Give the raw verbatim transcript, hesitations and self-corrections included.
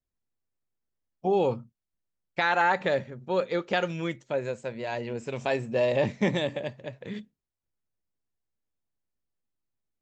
Pô, caraca, pô, eu quero muito fazer essa viagem, você não faz ideia.